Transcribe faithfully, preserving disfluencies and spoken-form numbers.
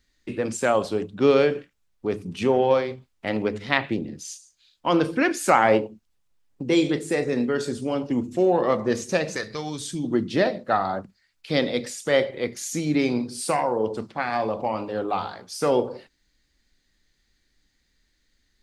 themselves with good, with joy, and with happiness. On the flip side, David says in verses one through four of this text that those who reject God can expect exceeding sorrow to pile upon their lives. So